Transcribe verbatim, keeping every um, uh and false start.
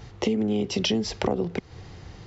Ты мне эти джинсы продал.